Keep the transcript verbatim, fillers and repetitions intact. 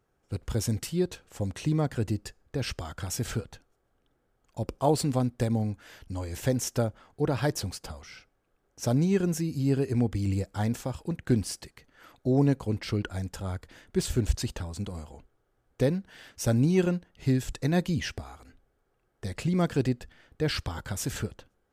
wird präsentiert vom Klimakredit der Sparkasse Fürth. Ob Außenwanddämmung, neue Fenster oder Heizungstausch. Sanieren Sie Ihre Immobilie einfach und günstig, ohne Grundschuldeintrag bis fünfzigtausend Euro. Denn Sanieren hilft Energiesparen. Der Klimakredit der Sparkasse Fürth.